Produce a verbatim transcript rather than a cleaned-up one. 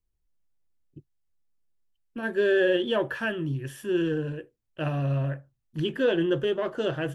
那个要看你是呃一个人的背包客还是